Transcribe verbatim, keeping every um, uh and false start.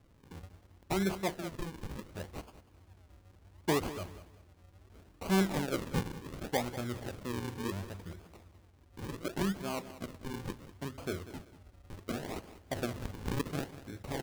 Angesprochen Ostern. Kein anderes Form seines Erzählens gegeben hat nicht. Es ist der Ungrab und Tod. Auch wenn es